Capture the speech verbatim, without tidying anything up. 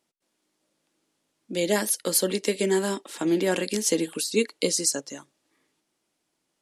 Beraz, oso litekeena da familia horrekin zerikusirik ez izatea.